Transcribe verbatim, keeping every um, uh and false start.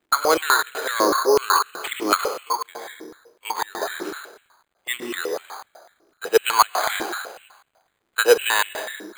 I wonder if there are words people have spoken over your life, into your life, that have been like that, that have been